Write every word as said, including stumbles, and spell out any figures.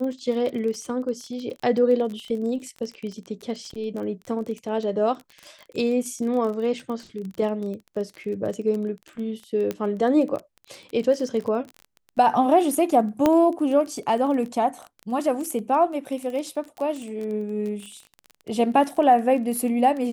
je dirais le cinq aussi. J'ai adoré l'Ordre du Phénix parce qu'ils étaient cachés dans les tentes, et cetera. J'adore. Et sinon, en vrai, je pense le dernier parce que bah, c'est quand même le plus. euh, Enfin, le dernier, quoi. Et toi, ce serait quoi? Bah, en vrai, je sais qu'il y a beaucoup de gens qui adorent le quatre. Moi, j'avoue, c'est pas un de mes préférés. Je sais pas pourquoi, je... je- j'aime pas trop la vibe de celui-là, mais